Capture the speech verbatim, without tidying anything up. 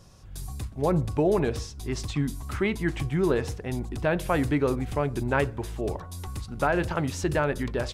One bonus is to create your to-do list and identify your big ugly frog the night before. So by the time you sit down at your desk,